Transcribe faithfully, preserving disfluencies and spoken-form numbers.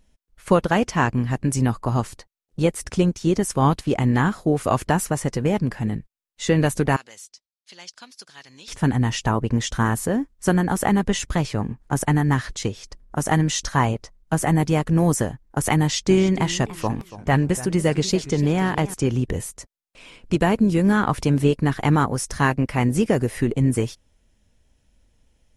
Vor drei Tagen hatten sie noch gehofft. Jetzt klingt jedes Wort wie ein Nachruf auf das, was hätte werden können. Schön, dass du da bist. Vielleicht kommst du gerade nicht von einer staubigen Straße, sondern aus einer Besprechung, aus einer Nachtschicht, aus einem Streit, aus einer Diagnose, aus einer stillen Erschöpfung. Dann bist du dieser Geschichte näher, als dir lieb ist. Die beiden Jünger auf dem Weg nach Emmaus tragen kein Siegergefühl in sich.